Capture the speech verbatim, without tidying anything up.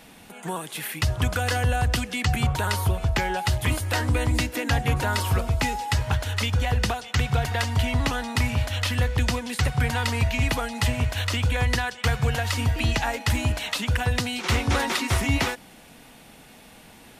Mortify, do garala to the beat and so. Girl, twist and bend it in at the dance floor. Yeah. Uh, big girl back bigger than Kim and B. She like the way me stepping and me give and G. Big girl not regular, she V I P. She call me king when she see me.